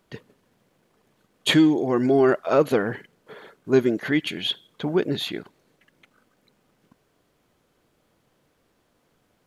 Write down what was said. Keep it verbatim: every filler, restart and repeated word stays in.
two or more other living creatures to witness you.